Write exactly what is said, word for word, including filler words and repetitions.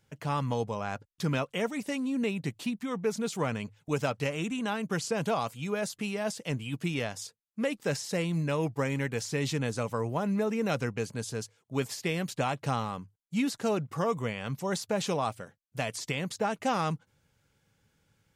Com mobile app to mail everything you need to keep your business running with up to eighty-nine percent off U S P S and U P S. Make the same no-brainer decision as over one million other businesses with Stamps dot com. Use code PROGRAM for a special offer. That's Stamps dot com.